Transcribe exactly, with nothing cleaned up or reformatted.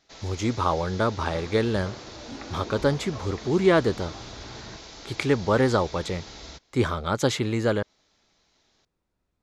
म्हजीं भावंडां भायर गेल्ल्यान म्हाका तांची भरपूर याद येता. कितलें बरें जावपाचें तीं हांगांच आशिल्लीं जाल्यार.